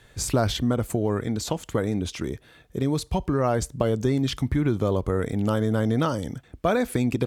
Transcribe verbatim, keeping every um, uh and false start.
slash metaphor in the software industry, and it was popularized by a Danish computer developer in nineteen ninety-nine. But I think it